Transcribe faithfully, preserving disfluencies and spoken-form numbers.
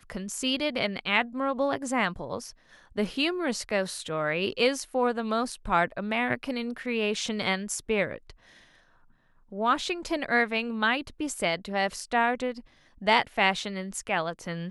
conceited and admirable examples, the humorous ghost story is for the most part American in creation and spirit. Washington Irving might be said to have started that fashion in skeleton